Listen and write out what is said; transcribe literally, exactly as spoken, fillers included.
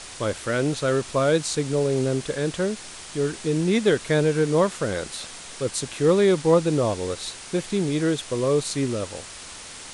"My friends," I replied, signaling them to enter, "you're in neither Canada nor France, but securely aboard the Nautilus, fifty meters below sea level."